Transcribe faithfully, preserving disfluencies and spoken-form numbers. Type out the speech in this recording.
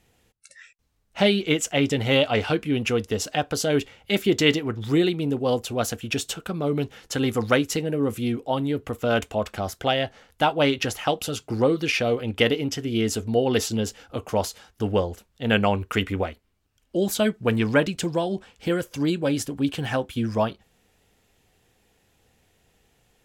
Hey, it's Aidan here. I hope you enjoyed this episode. If you did, it would really mean the world to us if you just took a moment to leave a rating and a review on your preferred podcast player. That way, it just helps us grow the show and get it into the ears of more listeners across the world in a non-creepy way. Also, when you're ready to roll, here are three ways that we can help you right